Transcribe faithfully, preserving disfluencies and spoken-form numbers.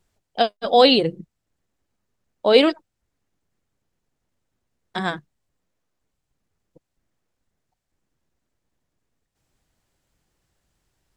Eh, oír, oír una, ajá,